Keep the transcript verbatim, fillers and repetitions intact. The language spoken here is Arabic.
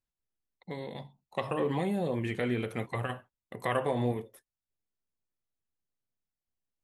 آه، كهرباء المية مش غالية، لكن الكهرباء الكهرباء موت.